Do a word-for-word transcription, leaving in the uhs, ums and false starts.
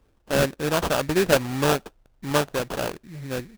uh, that's I believe that Merck Merck website. You know,